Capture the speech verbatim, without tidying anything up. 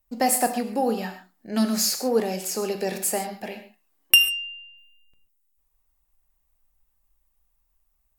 Tempesta più buia non oscura il sole per sempre.